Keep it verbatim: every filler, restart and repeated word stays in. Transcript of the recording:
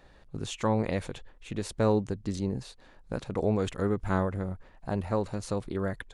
With a strong effort, she dispelled the dizziness that had almost overpowered her, and held herself erect.